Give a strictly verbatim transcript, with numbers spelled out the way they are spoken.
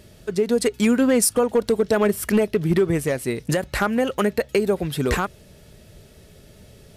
যেটা হচ্ছে ইউটিউবে স্ক্রল করতে করতে আমার স্ক্রিনে একটা ভিডিও ভেসে আসে যার থাম্বনেল অনেকটা এইরকম ছিল।